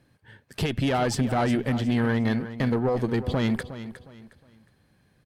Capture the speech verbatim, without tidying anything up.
K P Is and value engineering and, and the role that they play in